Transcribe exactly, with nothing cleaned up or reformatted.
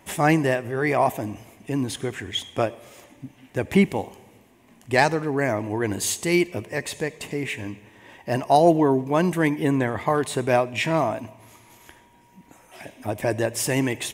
find that very often in the scriptures. But the people gathered around were in a state of expectation, and all were wondering in their hearts about John. I've had that same experience